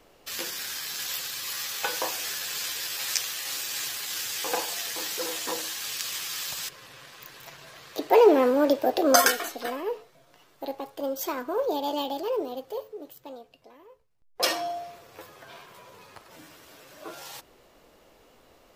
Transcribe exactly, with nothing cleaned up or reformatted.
இப்போ நம்ம மூடி போட்டு மூடி வச்சிடலாம். ஒரு பத்து நிமிஷம் ஆகும். இடையில இடையில நம்ம எடுத்து மிக்ஸ் பண்ணி விட்டுக்கலாம்.